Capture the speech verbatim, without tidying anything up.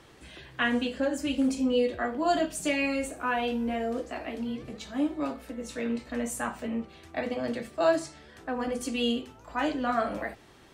And because we continued our wood upstairs, I know that I need a giant rug for this room to kind of soften everything underfoot. I want it to be quite long.